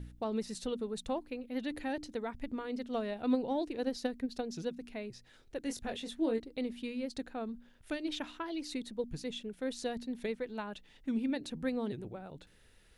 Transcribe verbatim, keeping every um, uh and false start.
While Missus Tulliver was talking, it had occurred to the rapid-minded lawyer, among all the other circumstances of the case, that this purchase would, in a few years to come, furnish a highly suitable position for a certain favourite lad whom he meant to bring on in the world.